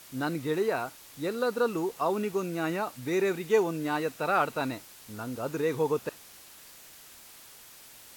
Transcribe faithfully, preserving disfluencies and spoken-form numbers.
ನನ್ ಗೆಳೆಯ ಎಲ್ಲದ್ರಲ್ಲೂ ಅವನಿಗೊಂದ್ ನ್ಯಾಯ ಬೇರೆಯವ್ರಿಗೆ ಒಂದ್ ನ್ಯಾಯದ್ ತರ ಆಡ್ತಾನೆ, ನಂಗ್ ಅದ್ ರೇಗ್ ಹೋಗುತ್ತೆ.